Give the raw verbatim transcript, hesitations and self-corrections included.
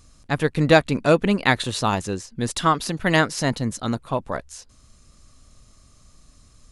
After conducting opening exercises, Miz Thompson pronounced sentence on the culprits.